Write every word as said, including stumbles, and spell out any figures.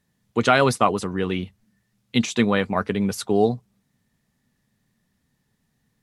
which I always thought was a really interesting way of marketing the school.